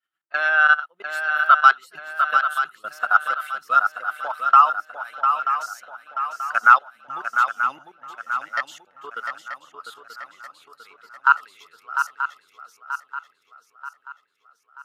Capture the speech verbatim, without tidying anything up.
É, o Ministério do Trabalho e Serviços Trabalhos será perfilando portal, portal, canal, canal, multimédia, toda, toda, toda, toda, a legislação.